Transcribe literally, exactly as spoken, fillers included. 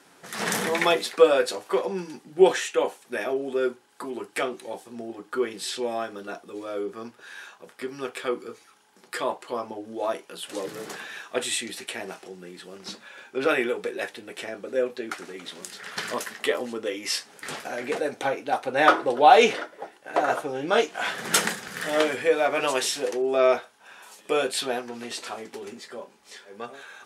My mate's birds, I've got them washed off now, all the all the gunk off them, all the green slime and that the way of them. I've given them a coat of car primer white as well. I just used the can up on these ones. There's only a little bit left in the can, but they'll do for these ones. I could get on with these and get them painted up and out of the way uh, for my mate. So he'll have a nice little uh, bird surround on his table he's got.